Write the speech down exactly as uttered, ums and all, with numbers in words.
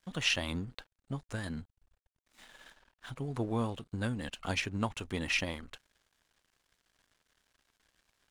Not ashamed, not then. Had all the world known it, I should not have been ashamed.